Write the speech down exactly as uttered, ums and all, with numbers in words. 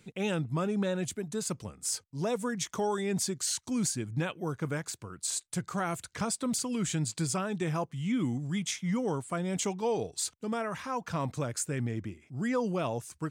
and money management disciplines. Leverage Corient's exclusive network of experts to craft custom solutions designed to help you reach your financial goals, no matter how complex they may be. Real wealth